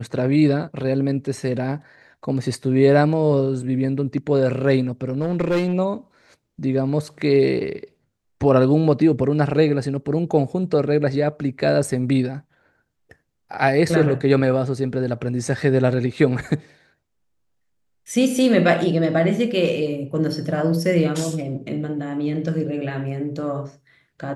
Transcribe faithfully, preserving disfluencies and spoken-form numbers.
nuestra vida realmente será como si estuviéramos viviendo un tipo de reino, pero no un reino, digamos que por algún motivo, por unas reglas, sino por un conjunto de reglas ya aplicadas en vida. A eso es lo que Claro. yo me baso siempre del aprendizaje de la religión. Sí, sí, me pa- y que me parece que eh, cuando se traduce, digamos, en, en mandamientos y reglamentos